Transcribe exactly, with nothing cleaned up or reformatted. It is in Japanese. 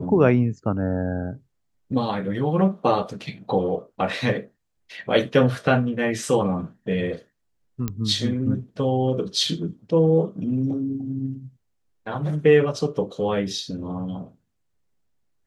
どこがいいんですかね。まあ、あの、ヨーロッパだと結構、あれ、まあ、言っても負担になりそうなんで、うん、うん、う中ん、うん。東、でも中東、うーん、南米はちょっと怖いしな。